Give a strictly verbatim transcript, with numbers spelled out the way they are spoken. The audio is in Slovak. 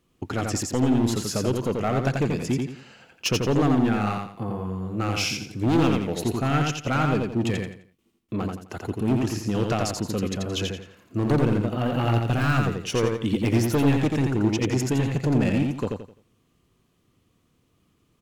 Krát si spomenul, som sa dotkol práve také veci, čo podľa mňa uh, náš vnímavý poslucháč práve bude mať takúto implicitne otázku celý čas, že no dobre, ale, ale práve, čo je, existuje nejaký ten kľúč, existuje nejaké to merítko?